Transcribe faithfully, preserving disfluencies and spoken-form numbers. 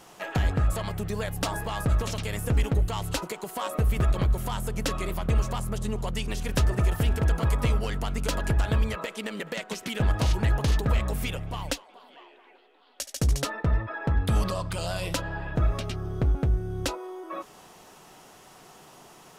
Soma tudo e let's bounce, bounce. Eles só querem saber o que eu calço. O que é que eu faço da vida, como é que eu faço. A guita quer invadir o meu espaço, mas tenho um código na escrita caligrafia. Capta para quem tem o olho, para a dica para quem tá na minha beca e na minha beca. Conspira, mata o boneco para que o teu é, confira, pau. Tudo ok.